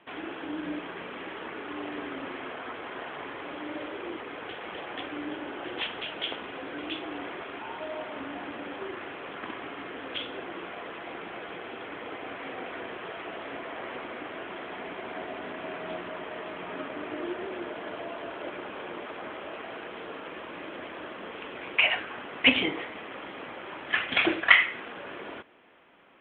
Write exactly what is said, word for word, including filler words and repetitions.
Pictures.